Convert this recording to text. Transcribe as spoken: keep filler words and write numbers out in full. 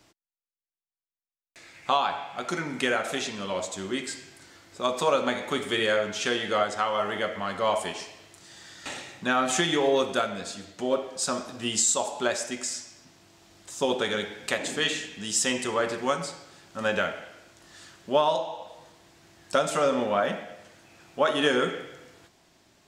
Hi, I couldn't get out fishing the last two weeks, so I thought I'd make a quick video and show you guys how I rig up my garfish. Now I'm sure you all have done this. You've bought some of these soft plastics, thought they're going to catch fish, these center weighted ones, and they don't. Well, don't throw them away. What you do